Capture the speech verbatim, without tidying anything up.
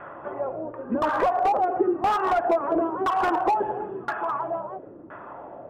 ما كبرت المرة على أرض القدس